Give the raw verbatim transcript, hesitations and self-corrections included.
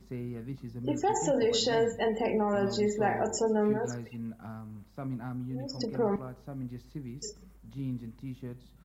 Different solutions and technologies like autonomous some in army uniform, camouflage, some in just civvies, jeans and t-shirts,